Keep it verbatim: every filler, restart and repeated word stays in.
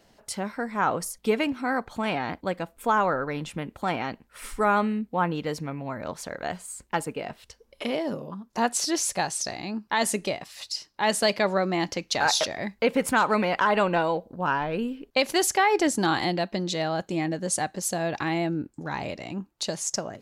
to her house, giving her a plant, like a flower arrangement plant, from Juanita's memorial service as a gift. Ew, that's disgusting. As a gift, as like a romantic gesture. Uh, if it's not romantic, I don't know why. If this guy does not end up in jail at the end of this episode, I am rioting, just to like